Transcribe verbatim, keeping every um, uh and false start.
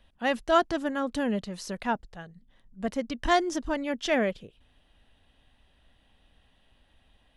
I have thought of an alternative, Sir Captain, but it depends upon your charity.